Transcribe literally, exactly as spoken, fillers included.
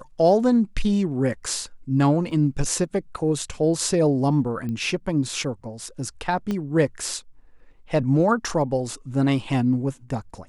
Alden P. Ricks, known in Pacific Coast wholesale lumber and shipping circles as Cappy Ricks, had more troubles than a hen with ducklings.